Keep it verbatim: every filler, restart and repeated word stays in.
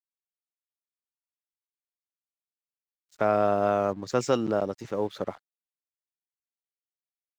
فمسلسل لطيف أوي بصراحة.